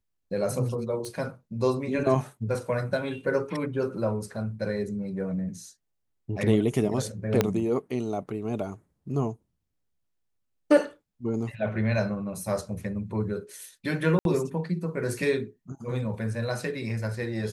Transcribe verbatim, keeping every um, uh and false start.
De las otras la buscan dos millones No, doscientos cuarenta mil, pero Peugeot la buscan tres millones. Hay increíble que hayamos necesidad de uno. perdido en la primera. No, bueno, En la primera no, no estabas confiando en Peugeot. Yo, yo lo dudé un poquito, pero es que lo mismo, pensé en la serie y dije, esa serie es